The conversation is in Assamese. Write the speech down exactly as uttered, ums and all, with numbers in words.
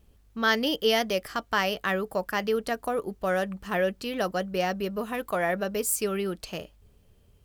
মানে এয়া দেখা পায় আৰু ককাদেউতাকৰ ওপৰত ভাৰতীৰ লগত বেয়া ব্যৱহাৰ কৰাৰ বাবে চিঞৰি উঠে।